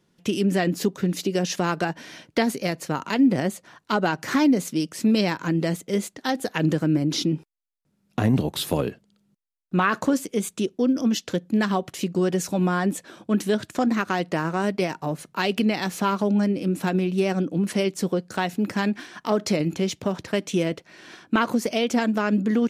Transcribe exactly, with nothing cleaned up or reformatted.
ihm sein zukünftiger Schwager, dass er zwar anders, aber keineswegs mehr anders ist als andere Menschen. Eindrucksvoll. Markus ist die unumstrittene Hauptfigur des Romans und wird von Harald Darrer, der auf eigene Erfahrungen im familiären Umfeld zurückgreifen kann, authentisch porträtiert. Markus' Eltern waren blutige